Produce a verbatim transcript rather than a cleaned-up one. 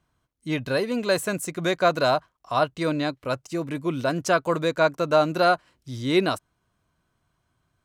ಈ driving licence ಸಿಕ್ಬೇಕಾದ್ರ ಆರ್.ಟಿ.ಒ.ನ್ಯಾಗ್ ಪ್ರತಿಯೊಬ್ರಿಗೂ ಲಂಚಾ ಕೊಡ್ಬೇಕಾಗ್ತದ ಅಂದ್ರ ಏನ್ ಅಸಹ್ಯ.